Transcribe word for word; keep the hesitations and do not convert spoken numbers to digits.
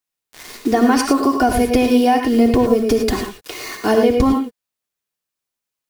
Damaskoko kafetegiak lepo beteta. Alepon